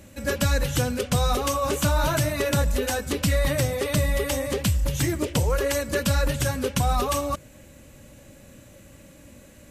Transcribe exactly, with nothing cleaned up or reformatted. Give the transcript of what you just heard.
दर्शन पाओ सारे रज रज के, शिव भोले दे दर्शन पाओ।